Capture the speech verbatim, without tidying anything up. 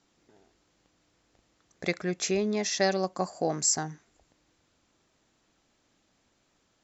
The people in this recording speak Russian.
приключения шерлока холмса